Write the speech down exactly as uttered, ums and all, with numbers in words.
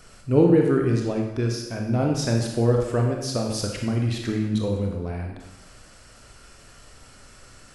No river is like this, and none sends forth from itself such mighty streams over the land.